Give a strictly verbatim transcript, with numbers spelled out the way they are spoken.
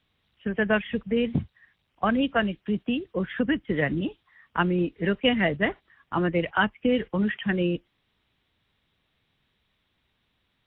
শ্রোতা দর্শকদের অনেক অনেক প্রীতি ও শুভেচ্ছা জানিয়ে আমি রোকেয়া হায়দার আমাদের আজকের অনুষ্ঠানে